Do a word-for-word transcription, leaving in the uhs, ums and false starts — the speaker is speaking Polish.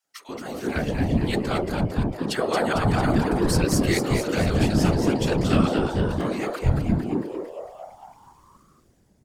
Nie tak, działania aparatu brukselskiego zdają się zabójcze dla projektu.